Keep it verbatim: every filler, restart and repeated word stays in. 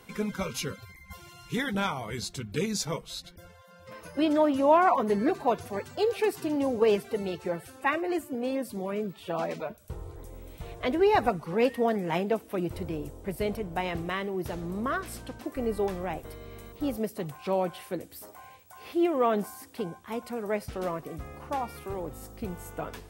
American culture. Here now is today's host. We know you're on the lookout for interesting new ways to make your family's meals more enjoyable. And we have a great one lined up for you today, presented by a man who is a master cook in his own right. He is Mister George Phillips. He runs King Ital Restaurant in Crossroads, Kingston.